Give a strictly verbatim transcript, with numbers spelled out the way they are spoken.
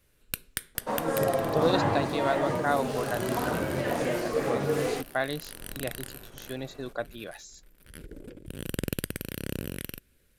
Todo está llevado a cabo por las administraciones municipales y las instituciones educativas.